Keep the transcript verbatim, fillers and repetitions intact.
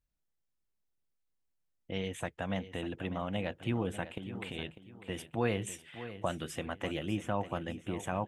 Exactamente, el primado negativo es aquello que después, cuando se materializa o cuando empieza a